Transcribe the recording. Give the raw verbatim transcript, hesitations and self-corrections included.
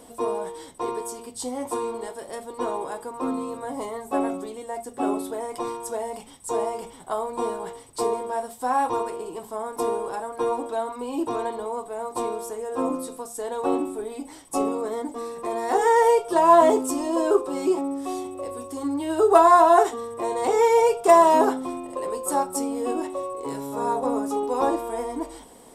before. Baby, take a chance, so you never ever know. I got money in my hands that I'd really like to blow. Swag, swag, swag on you. Chilling by the fire while we're eating fondue. I don't know about me, but I know about you. Say hello to falsetto and free to win. And I'd like to be everything you are. And hey girl, let me talk to you. If I was your boyfriend,